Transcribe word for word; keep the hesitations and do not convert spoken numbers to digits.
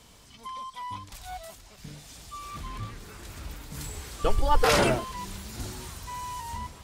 Don't pull out that.